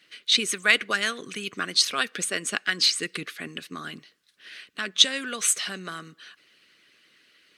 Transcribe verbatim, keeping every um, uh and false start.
She's a Red Whale lead managed Thrive presenter, and she's a good friend of mine. Now, Jo lost her mum